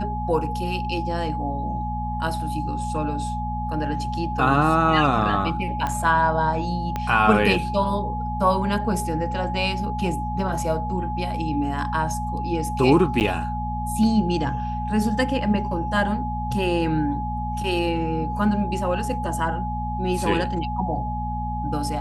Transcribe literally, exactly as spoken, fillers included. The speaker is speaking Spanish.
por qué ella dejó a sus hijos solos cuando eran chiquitos, ah, realmente pasaba ahí, porque ver. hay todo, toda una cuestión detrás de eso que es demasiado turbia y me da asco. Y es que, ¿turbia? Sí, mira, resulta que me contaron que, que cuando mis bisabuelos se casaron, mi bisabuela sí. tenía como doce